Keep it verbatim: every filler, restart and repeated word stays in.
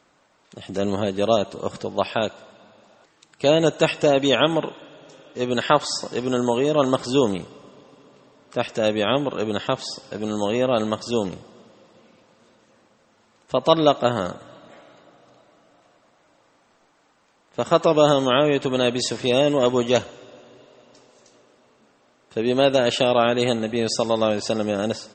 إحدى المهاجرات وأخت الضحاك، كانت تحت أبي عمرو ابن حفص ابن المغيرة المخزومي، تحت أبي عمرو ابن حفص ابن المغيرة المخزومي، فطلقها، فخطبها معاوية بن أبي سفيان وأبو جهل. فبماذا أشار عليها النبي صلى الله عليه وسلم يا أنس؟